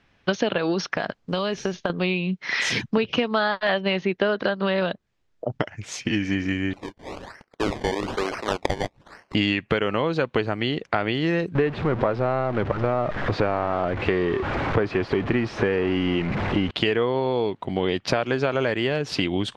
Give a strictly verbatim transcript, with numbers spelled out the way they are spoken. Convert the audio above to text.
no se rebusca, no, estas están muy, muy quemadas, necesito otra nueva. Sí, sí, sí, sí. Y, pero no, o sea, pues a mí, a mí de, de hecho me pasa, me pasa, o sea, que pues si estoy triste y, y quiero como echarle sal a la herida, sí busco